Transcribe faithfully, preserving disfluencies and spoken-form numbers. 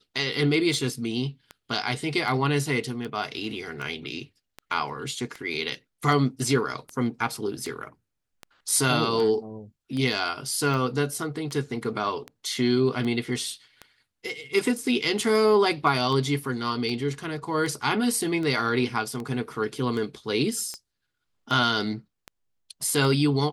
and, and maybe it's just me, but I think it, I want to say it took me about eighty or ninety hours to create it from zero, from absolute zero. So Oh, wow. yeah, so that's something to think about too. I mean, if you're s- if it's the intro like biology for non-majors kind of course, I'm assuming they already have some kind of curriculum in place. Um, so you won't